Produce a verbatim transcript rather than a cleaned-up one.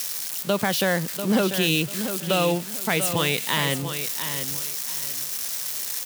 Low pressure, low, low pressure, key, low, key, low price low point, price and, point and